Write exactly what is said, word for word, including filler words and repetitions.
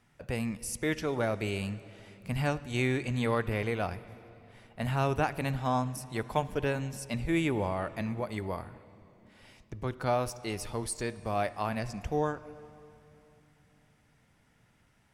developing spiritual well-being can help you in your daily life, and how that can enhance your confidence in who you are and what you are. The podcast is hosted by Ines and Tor.